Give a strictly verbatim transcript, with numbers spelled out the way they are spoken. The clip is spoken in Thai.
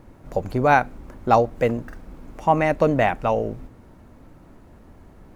ผมคิดว่าเราเป็นพ่อแม่ต้นแบบเรา